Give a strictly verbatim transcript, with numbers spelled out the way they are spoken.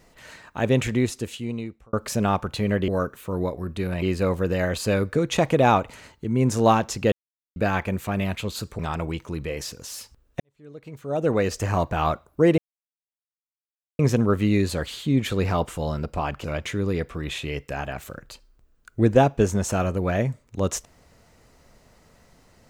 I've introduced a few new perks and opportunity for, for what we're doing over there. So go check it out. It means a lot to get back and financial support on a weekly basis. And if you're looking for other ways to help out, ratings and reviews are hugely helpful in the podcast. I truly appreciate that effort. With that business out of the way, let's